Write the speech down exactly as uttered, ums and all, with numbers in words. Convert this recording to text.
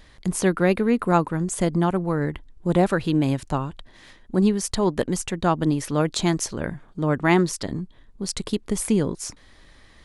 and Sir Gregory Grogram said not a word, whatever he may have thought, when he was told that Mister Daubeny's Lord Chancellor, Lord Ramsden, was to keep the seals.